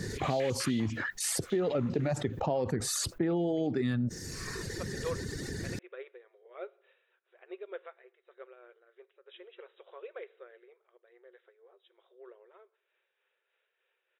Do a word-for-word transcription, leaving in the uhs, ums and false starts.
policies spill, uh, domestic politics spilled in. אני טבעי במואז, ואני גם הייתי צריך גם להבין את הצד השני של הסוחרים הישראלים, ארבעים אלף היו אז, שמכרו לעולם,